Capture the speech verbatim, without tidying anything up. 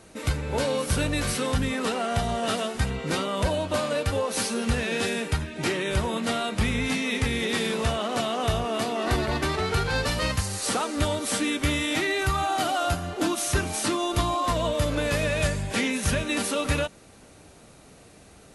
O zenico mila, na obale Bosne, gdje ona bila. Sa mnom si bila u srcu mome, ti zenico grada.